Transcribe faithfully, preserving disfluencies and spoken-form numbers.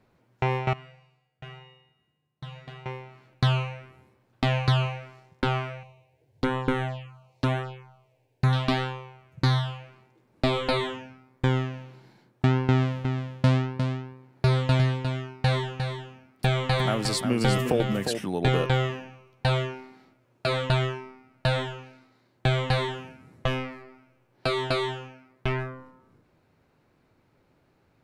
I was just moving the fold mixture a little bit.